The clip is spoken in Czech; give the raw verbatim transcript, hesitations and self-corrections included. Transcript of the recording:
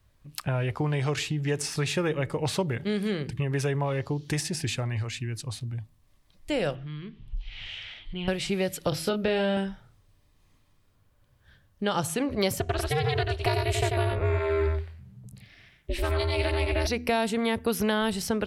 jakou nejhorší věc slyšeli jako o sobě. Mm-hmm. Tak mě by zajímalo, jakou ty jsi slyšela nejhorší věc o sobě. Ty jo. Hm. Nejhorší věc o sobě... No asi mě se prostě hodně dotýká, když, když vám mě někdo, někdo říká, že mě jako zná, že jsem